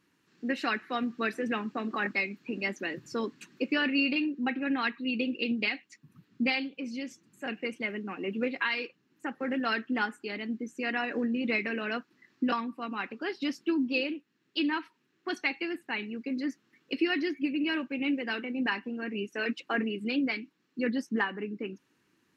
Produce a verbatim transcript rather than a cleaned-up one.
the short form versus long form content thing as well. So if you're reading, but you're not reading in depth, then it's just surface level knowledge, which I suffered a lot last year. And this year I only read a lot of long form articles just to gain enough perspective is fine. You can just, if you are just giving your opinion without any backing or research or reasoning, then you're just blabbering things.